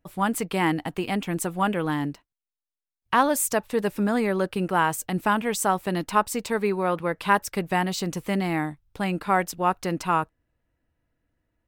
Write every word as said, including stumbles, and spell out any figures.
once again at the entrance of Wonderland. Alice stepped through the familiar looking glass and found herself in a topsy-turvy world where cats could vanish into thin air, playing cards walked and talked.